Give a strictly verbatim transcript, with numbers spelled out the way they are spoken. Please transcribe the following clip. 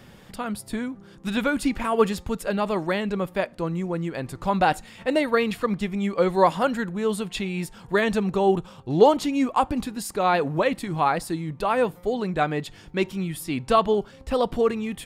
Times two. The devotee power just puts another random effect on you when you enter combat, and they range from giving you over a hundred wheels of cheese, random gold, launching you up into the sky way too high so you die of falling damage, making you see double, teleporting you to